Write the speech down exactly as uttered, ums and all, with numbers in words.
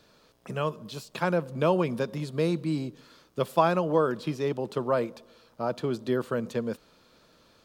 You know, just kind of knowing that these may be the final words he's able to write uh, to his dear friend Timothy.